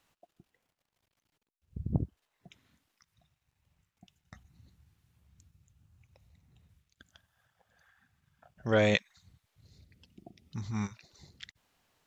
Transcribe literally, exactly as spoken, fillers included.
Right. Hmm.